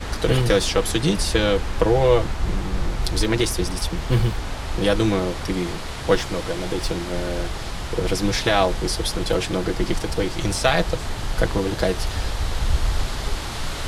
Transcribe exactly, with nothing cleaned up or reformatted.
который mm-hmm. хотелось еще обсудить, про взаимодействие с детьми. Mm-hmm. Я думаю, ты очень много над этим э, размышлял, и, собственно, у тебя очень много каких-то твоих инсайтов, как вовлекать